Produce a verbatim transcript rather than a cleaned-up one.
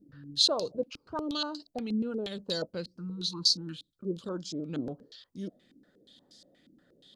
So the trauma, I mean, you and I are therapists, and those listeners who've heard you know, you